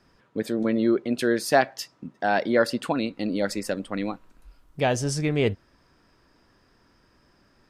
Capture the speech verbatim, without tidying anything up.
with when you intersect uh, E R C twenty and E R C seven twenty-one. Guys, this is going to be a